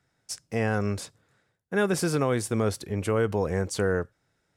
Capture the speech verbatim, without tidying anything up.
And I know this isn't always the most enjoyable answer,